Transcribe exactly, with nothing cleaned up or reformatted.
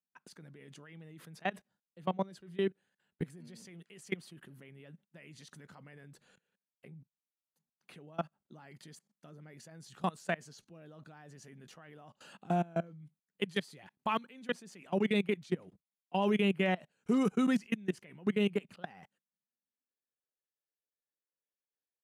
that's going to be a dream in Ethan's head, if I'm honest with you, because it just seems it seems too convenient that he's just going to come in and and kill her. Like, just doesn't make sense. You can't say it's a spoiler, guys. It's in the trailer. Um, it just yeah. But I'm interested to see. Are we going to get Jill? Are we going to get who? Who is in this game? Are we going to get Claire?